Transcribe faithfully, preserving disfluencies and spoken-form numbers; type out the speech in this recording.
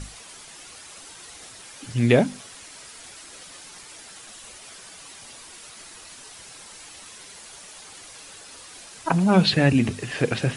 ¿Ya? Ah, o sea, lit- o sea,